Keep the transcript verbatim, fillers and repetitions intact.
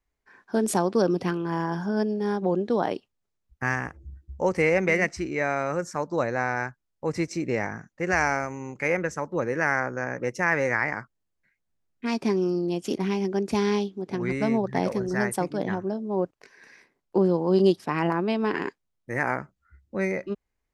Hơn sáu tuổi, một thằng à, hơn à, bốn tuổi. À, ô thế em bé nhà Ừ. chị ờ, hơn sáu tuổi là ô chị chị đẻ à? Thế là ừm, cái em bé sáu tuổi đấy là là bé trai bé gái à? Hai thằng nhà chị là hai thằng con trai, một thằng học lớp Ui, một đấy, cậu con thằng hơn trai sáu thích ý tuổi nhỉ? học lớp một. Ôi dồi ôi, nghịch phá lắm em ạ. Thế hả? Ui, Ừ.